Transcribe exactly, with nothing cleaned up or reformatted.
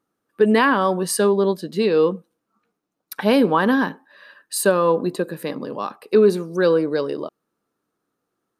But now with so little to do, hey, why not? So we took a family walk. It was really, really lovely.